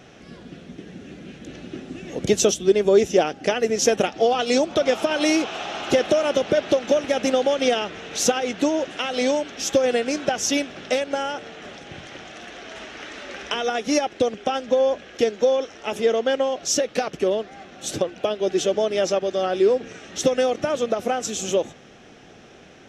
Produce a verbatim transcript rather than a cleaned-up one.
Ο Κίτσος του δίνει βοήθεια, κάνει τη σέντρα. Ο Αλιούμ το κεφάλι και τώρα το πέμπτο γκολ για την Ομόνοια. Σαϊντού Αλιούμ στο ενενήντα συν ένα. Αλλαγή από τον πάγκο και γκολ αφιερωμένο σε κάποιον στον πάγκο της Ομόνοιας από τον Αλιούμ, στον εορτάζοντα Φράνσις Σουζόχ.